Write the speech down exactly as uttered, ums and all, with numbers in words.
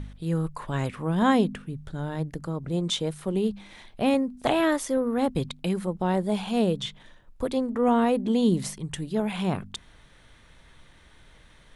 "You're quite right," replied the goblin cheerfully, "and there's a rabbit over by the hedge, putting dried leaves into your hat."